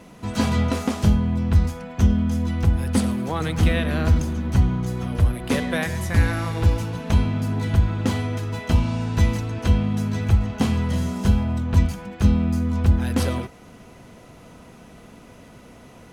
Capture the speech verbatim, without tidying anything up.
I don't wanna get up, I wanna get back down.